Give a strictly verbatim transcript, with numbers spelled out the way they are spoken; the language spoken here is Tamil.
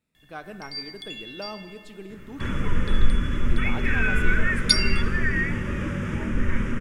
இதுக்காக நாங்க எடுத்த எல்லா முயற்சிகளையும் தூக்கி போட்டு ராஜினாமா செய்யணும்னு சொல்லுங்க.